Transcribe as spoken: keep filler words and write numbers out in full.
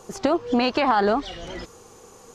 next ಮೇಕೆ ಹಾಲು